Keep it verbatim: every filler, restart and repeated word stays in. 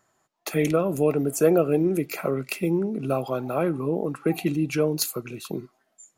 Taylor wurde mit Sängerinnen wie Carole King, Laura Nyro und Rickie Lee Jones verglichen.